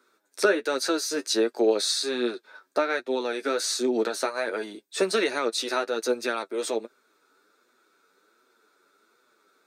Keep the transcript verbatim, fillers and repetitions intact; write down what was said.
这里的测试结果是大概多了一个十五的伤害而已，虽然这里还有其他的增加啦，比如说我们